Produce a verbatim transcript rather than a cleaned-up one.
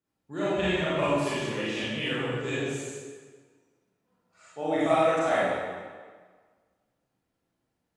Real pig in a poke situation here with this. Well, we found our title.